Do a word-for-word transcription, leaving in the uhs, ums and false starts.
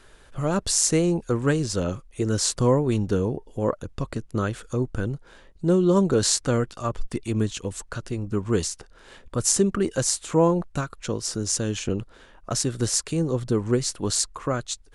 Perhaps seeing a razor in a store window or a pocket knife open no longer stirred up the image of cutting the wrist, but simply a strong tactile sensation, as if the skin of the wrist was scratched